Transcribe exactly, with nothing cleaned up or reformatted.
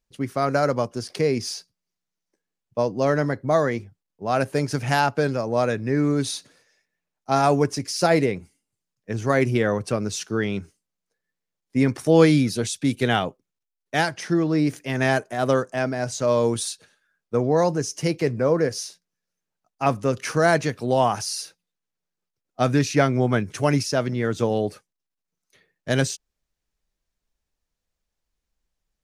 we found out about this case about Lorna McMurray, a lot of things have happened, a lot of news. Uh, what's exciting is right here, what's on the screen. The employees are speaking out at TrueLeaf and at other M S Os. The world has taken notice of the tragic loss of this young woman, twenty-seven years old. And a